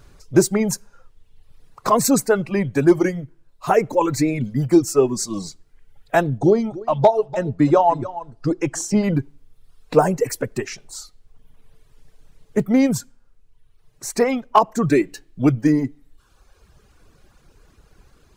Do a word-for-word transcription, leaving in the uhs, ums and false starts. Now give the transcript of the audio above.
This means consistently delivering high-quality legal services and going above and beyond to exceed client expectations. It means staying up to date with the